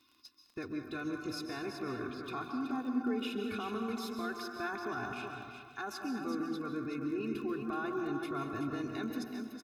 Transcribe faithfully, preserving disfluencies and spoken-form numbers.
that we've done with Hispanic voters, talking about immigration commonly sparks backlash. Asking voters whether they lean toward Biden and Trump and then emphasize